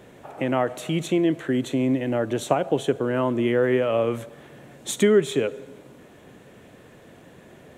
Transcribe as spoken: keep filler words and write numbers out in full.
in our teaching and preaching, in our discipleship around the area of stewardship.